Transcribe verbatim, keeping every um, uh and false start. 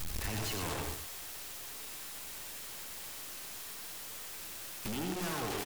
隊長、みんなを